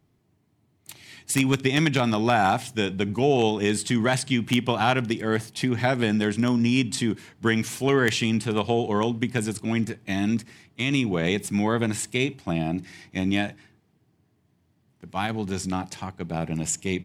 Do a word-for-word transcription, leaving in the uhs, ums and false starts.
See, with the image on the left, the, the goal is to rescue people out of the earth to heaven. There's no need to bring flourishing to the whole world because it's going to end anyway. It's more of an escape plan, and yet the Bible does not talk about an escape